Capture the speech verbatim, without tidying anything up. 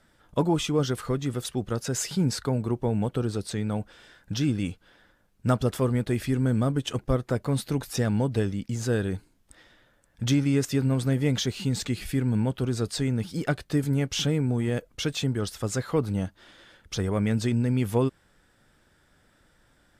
ogłosiła, że wchodzi we współpracę z chińską grupą motoryzacyjną Geely. Na platformie tej firmy ma być oparta konstrukcja modeli Izery. Geely jest jedną z największych chińskich firm motoryzacyjnych i aktywnie przejmuje przedsiębiorstwa zachodnie. Przejęła między innymi Vol